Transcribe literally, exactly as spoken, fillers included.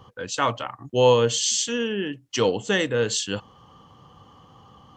的校长。我是九岁的时候